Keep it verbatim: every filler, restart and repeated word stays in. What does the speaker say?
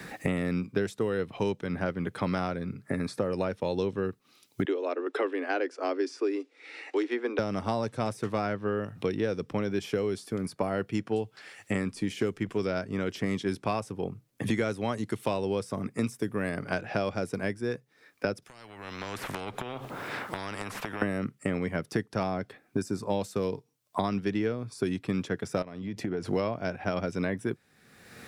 and their story of hope and having to come out and, and start a life all over. We do a lot of recovering addicts, obviously. We've even done a Holocaust survivor. But yeah, the point of this show is to inspire people and to show people that, you know, change is possible. If you guys want, you could follow us on Instagram at Hell Has an Exit. That's probably where we're most vocal on Instagram. And we have TikTok. This is also on video, so you can check us out on YouTube as well at Hell Has an Exit.